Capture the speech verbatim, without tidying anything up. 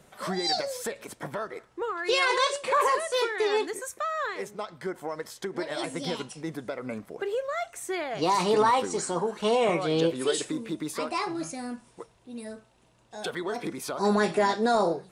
creative. That's sick. It's perverted. Mario. Yeah, that's kind of sick, dude. This is fun. It's not good for him. It's stupid, what and I think it? he has a, needs a better name for it. But he likes it. Yeah, he likes it, so who cares, right, Jeffy, you ready to feed Pee Pee Son? That was, um, you know... Uh, Jeffy, where's Pee Pee Son? Oh my god, no.